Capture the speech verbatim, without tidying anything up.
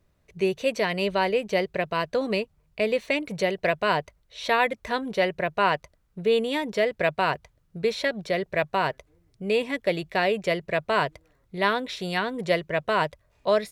देखे जाने वाले जलप्रपातों में एलिफेंट जलप्रपात, शाडथम जलप्रपात, वेनिया जलप्रपात, बिशप जलप्रपात, नेहकलिकाई जलप्रपात, लांगशियांग जलप्रपात और